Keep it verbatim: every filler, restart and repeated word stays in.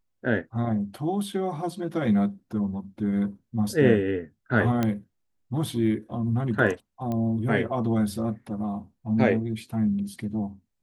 はい。はい、投資を始めたいなって思ってましえて、え、はい。はい。もし、あの、何か、はい。あの、良はい。いアドバイスあったら、おはい。願いしたいんですけど、